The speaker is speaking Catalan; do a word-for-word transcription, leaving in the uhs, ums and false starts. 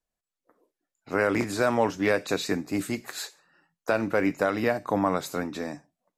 Realitza molts viatges científics tant per Itàlia com a l'estranger.